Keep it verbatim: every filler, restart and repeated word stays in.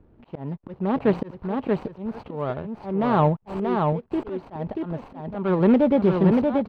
With mattresses, with mattresses in store, and now, and now, fifty percent on the set number limited edition, limited edition.